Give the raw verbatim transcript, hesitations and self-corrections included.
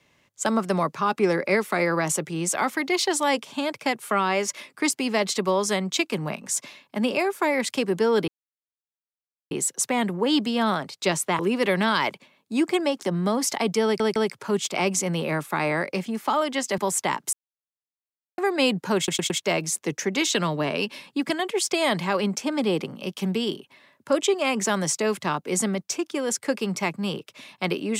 Some of the more popular air fryer recipes are for dishes like hand-cut fries, crispy vegetables, and chicken wings, and the air fryer's capabilities spanned way beyond just that. Believe it or not, you can make the most idyllic poached eggs in the air fryer if you follow just a couple steps. If you've ever made poached eggs the traditional way, you can understand how intimidating it can be. Poaching eggs on the stovetop is a meticulous cooking technique, and it usually